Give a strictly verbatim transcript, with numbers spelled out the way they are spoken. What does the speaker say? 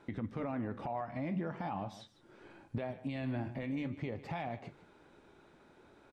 you can put on your car and your house that in an E M P attack,